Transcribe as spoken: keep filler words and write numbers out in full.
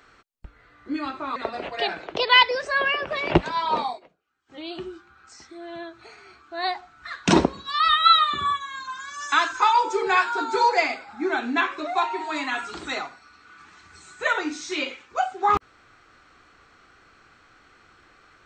Give me my phone. Can, can I do something real quick? No. Three, two, what? I told you not to do that. You done knocked the fucking wind out yourself. Silly shit. What's wrong?